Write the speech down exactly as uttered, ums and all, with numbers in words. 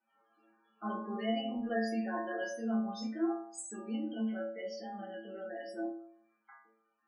El poder i complexitat de la seva música sovint reflecteixen la naturalesa.